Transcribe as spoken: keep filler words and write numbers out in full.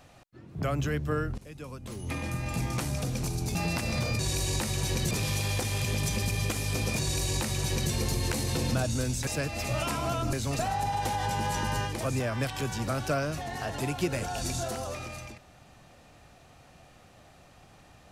Don Draper est de retour. Mad Men sept, saison première mercredi vingt heures à Télé-Québec.